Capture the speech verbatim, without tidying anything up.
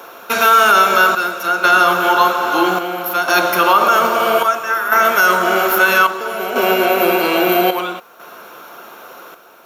ما ابتلاه ربه فأكرمه ونعمه فيقول